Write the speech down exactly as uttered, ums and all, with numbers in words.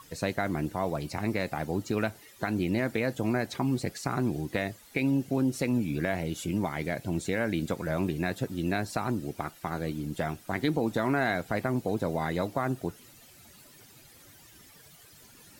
世界文化遺產嘅大堡礁咧，近年咧被一種咧侵蝕珊瑚嘅荊冠星魚咧係損壞嘅，同時咧連續兩年咧出現咧珊瑚白化嘅現象。環境部長咧費登堡就話有關活